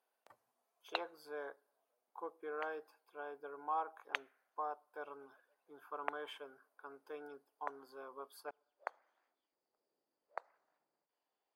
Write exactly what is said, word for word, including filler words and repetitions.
Check the copyright trademark and pattern information contained on the website.